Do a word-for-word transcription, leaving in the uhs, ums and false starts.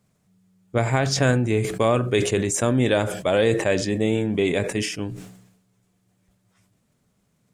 و هر چند یکبار به کلیسا میرفت برای تجدید این بیعت شوم